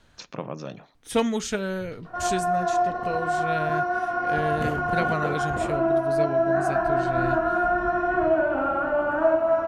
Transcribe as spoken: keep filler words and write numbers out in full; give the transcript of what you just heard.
w prowadzeniu. Co muszę przyznać, to to, że yy, brawa należą się obydwu załogom za to, że